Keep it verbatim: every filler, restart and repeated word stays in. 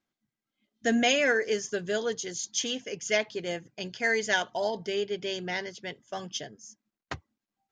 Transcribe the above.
The mayor is the village's chief executive and carries out all day-to-day management functions.